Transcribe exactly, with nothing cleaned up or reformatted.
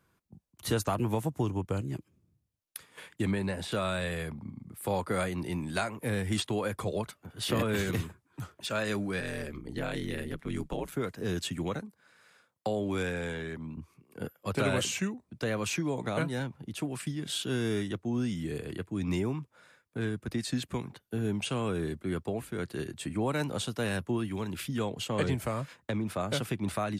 til at starte med, hvorfor boede du på børnehjem? Jamen altså, øh, for at gøre en, en lang øh, historie kort, så, øh, så er jeg jo, øh, jeg, jeg blev jo bortført øh, til Jordan. Og, øh, og da, da du var syv? Da jeg var syv år gammel, ja, ja i toogfirs. Øh, jeg boede i, øh, jeg boede i Neum øh, på det tidspunkt. Øh, så øh, blev jeg bortført øh, til Jordan, og så da jeg boede i Jordan i fire år, så... Er din far? Øh, af min far. Ja. Så fik min far lige